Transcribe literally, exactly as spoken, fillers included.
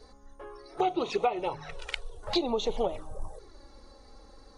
Why tó ṣe báyìí náà? Kí ni mo ṣe fún ẹ?